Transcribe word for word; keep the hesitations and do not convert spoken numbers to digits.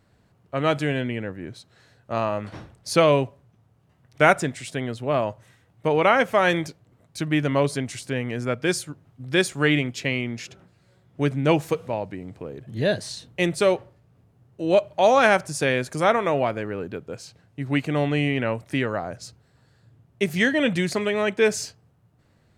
I'm not doing any interviews. Um, so that's interesting as well. But what I find to be the most interesting is that this this rating changed with no football being played. Yes. And so what all I have to say is, because I don't know why they really did this. We can only, you know, theorize. If you're going to do something like this,